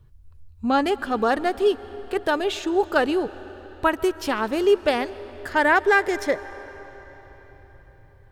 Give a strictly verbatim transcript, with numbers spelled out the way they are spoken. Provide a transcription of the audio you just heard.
મને ખબર નથી કે તમે શું કર્યું પણ તે ચાવેલી પેન ખરાબ લાગે છે.